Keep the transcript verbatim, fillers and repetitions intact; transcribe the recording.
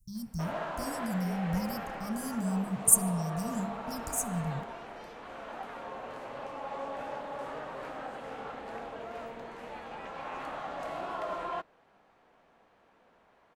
ಈತ ತೆಲುಗಿನ ಭರತ್ ಅನೇ ನೀನು ಸಿನಿಮಾದಲ್ಲಿ ನಟಿಸಿದರು.